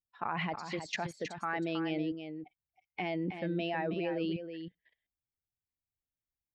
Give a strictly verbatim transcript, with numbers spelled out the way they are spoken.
I had to I just trust the timing, timing and, and and for me, I really, really